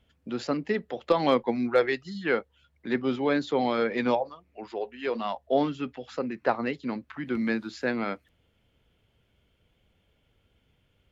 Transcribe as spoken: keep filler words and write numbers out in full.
de santé. Pourtant, euh, comme vous l'avez dit, euh, les besoins sont euh, énormes. Aujourd'hui, on a onze pour cent des Tarnais qui n'ont plus de médecins euh,